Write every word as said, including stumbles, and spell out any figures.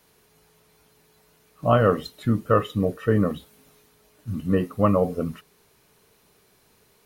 Hires two personal trainers and make one of them.